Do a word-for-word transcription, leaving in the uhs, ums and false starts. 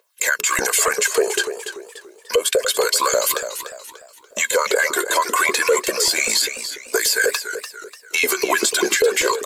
capturing a French port. Most experts laughed. You can't anchor concrete in open seas, they said. Even Winston Churchill